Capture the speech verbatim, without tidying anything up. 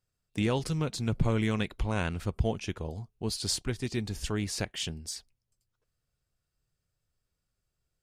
The ultimate Napoleonic plan for Portugal was to split it into three sections.